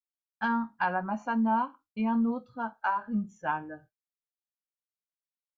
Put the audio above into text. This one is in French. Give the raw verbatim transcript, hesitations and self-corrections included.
un à la Massana et un autre à Arinsal.